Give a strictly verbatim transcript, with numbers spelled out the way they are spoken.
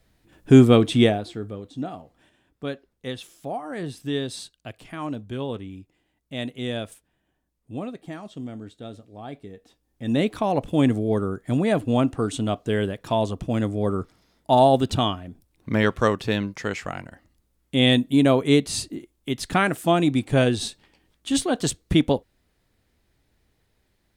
who votes yes or votes no. But as far as this accountability, and if one of the council members doesn't like it and they call a point of order, and we have one person up there that calls a point of order all the time. Mayor Pro Tem Trish Reiner. And, you know, it's it's kind of funny because just let this people